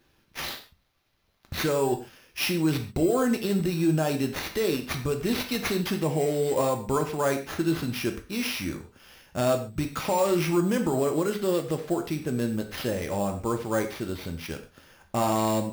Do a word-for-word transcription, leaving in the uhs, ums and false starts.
So she was born in the United States, but this gets into the whole uh, birthright citizenship issue. Uh, because remember, what, what does the, the fourteenth Amendment say on birthright citizenship? Um,